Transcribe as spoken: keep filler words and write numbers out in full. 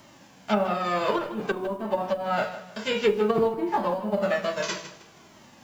uh what would the water bottle okay okay do the location of the water bottle matter